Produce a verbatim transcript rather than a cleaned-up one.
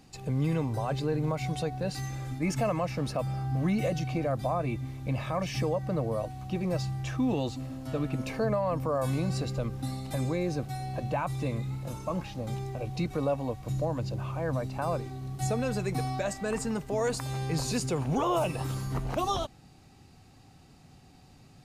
Immunomodulating mushrooms like this, these kind of mushrooms help re-educate our body in how to show up in the world, giving us tools that we can turn on for our immune system and ways of adapting and functioning at a deeper level of performance and higher vitality. Sometimes I think the best medicine in the forest is just to run. Come on!